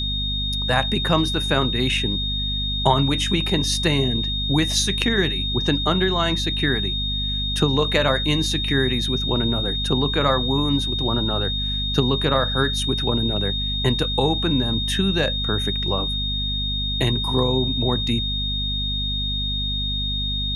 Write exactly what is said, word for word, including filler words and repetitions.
that becomes the foundation on which we can stand with security, with an underlying security, to look at our insecurities with one another, to look at our wounds with one another, to look at our hurts with one another, and to open them to that perfect love and grow more deep.